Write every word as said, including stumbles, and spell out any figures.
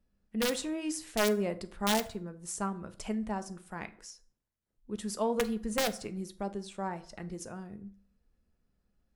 A notary's failure deprived him of the sum of ten thousand francs, which was all that he possessed in his brother's right and his own.